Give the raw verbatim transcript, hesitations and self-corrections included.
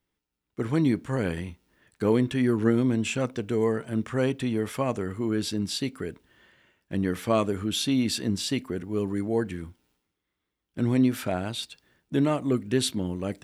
But when you pray, go into your room and shut the door and pray to your Father who is in secret, and your Father who sees in secret will reward you. And when you fast, do not look dismal like